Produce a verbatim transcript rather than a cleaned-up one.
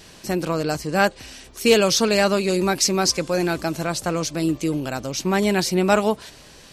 Centro de la ciudad, cielo soleado y hoy máximas que pueden alcanzar hasta los veintiún grados. Mañana, sin embargo,